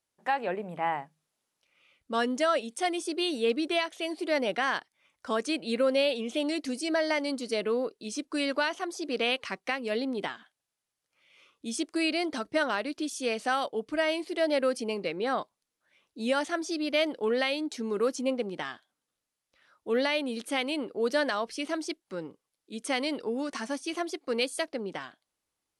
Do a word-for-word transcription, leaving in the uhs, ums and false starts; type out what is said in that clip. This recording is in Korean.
각각 열립니다. 먼저 이천이십이 예비대학생 수련회가 거짓 이론에 인생을 두지 말라는 주제로 이십구일과 삼십일에 각각 열립니다. 이십구일은 덕평 알유티씨에서 오프라인 수련회로 진행되며 이어 삼십일엔 온라인 줌으로 진행됩니다. 온라인 일 차는 오전 아홉 시 삼십 분, 이 차는 오후 다섯 시 삼십 분에 시작됩니다.